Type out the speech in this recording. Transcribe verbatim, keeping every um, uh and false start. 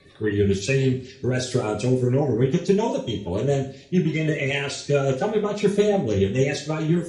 where you're the same restaurants over and over. We get to know the people, and then you begin to ask, uh, tell me about your family, and they ask about your